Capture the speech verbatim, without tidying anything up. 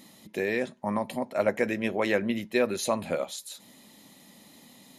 En entrant à l'Académie royale militaire de Sandhurst.